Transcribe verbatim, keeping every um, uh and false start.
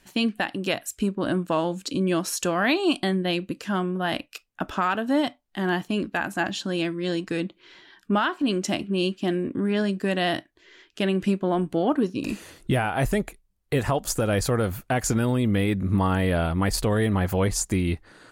I think that gets people involved in your story and they become like a part of it. And I think that's actually a really good marketing technique and really good at getting people on board with you. Yeah, I think it helps that I sort of accidentally made my uh, my story and my voice the